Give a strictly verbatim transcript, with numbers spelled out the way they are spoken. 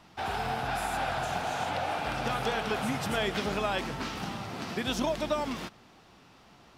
Daadwerkelijk niets mee te vergelijken. Dit is Rotterdam.